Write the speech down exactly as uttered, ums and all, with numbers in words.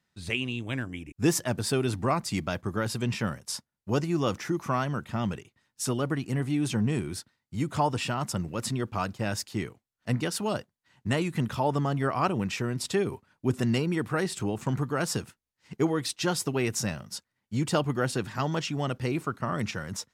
zany winter meeting. This episode is brought to you by Progressive Insurance. Whether you love true crime or comedy, celebrity interviews or news, you call the shots on what's in your podcast queue. And guess what? Now you can call them on your auto insurance too with the Name Your Price tool from Progressive. It works just the way it sounds. You tell Progressive how much you want to pay for car insurance,